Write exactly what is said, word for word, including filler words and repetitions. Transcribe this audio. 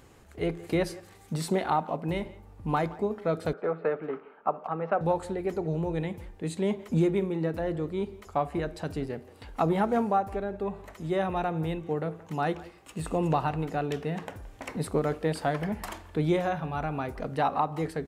एक केस जिसमें आप अपने माइक को रख सकते हो सेफली। अब हमेशा बॉक्स लेके तो घूमोगे नहीं, तो इसलिए ये भी मिल जाता है, जो कि काफ़ी अच्छा चीज़ है। अब यहाँ पे हम बात करें तो ये हमारा मेन प्रोडक्ट माइक, जिसको हम बाहर निकाल लेते हैं, इसको रखते हैं साइड में। तो ये है हमारा माइक। अब जा आप देख सकते